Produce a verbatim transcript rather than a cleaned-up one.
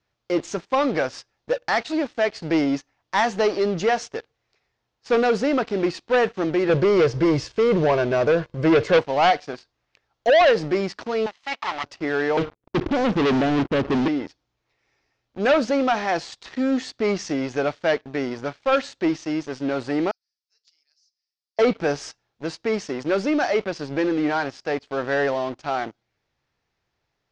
It's a fungus that actually affects bees as they ingest it. So nosema can be spread from bee to bee as bees feed one another via trophallaxis, or as bees clean fecal material deposited by infected bees. Nosema has two species that affect bees. The first species is Nosema apis, the species. Nosema apis has been in the United States for a very long time.